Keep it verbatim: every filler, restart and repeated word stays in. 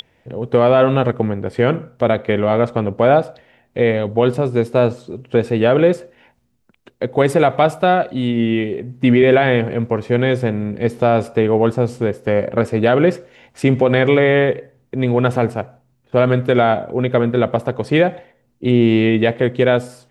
Te voy a dar una recomendación para que lo hagas cuando puedas. Eh, bolsas de estas resellables. Eh, Cuece la pasta y divídela en, en porciones en estas, te digo, bolsas este, resellables sin ponerle ninguna salsa. Solamente la, únicamente la pasta cocida y ya que quieras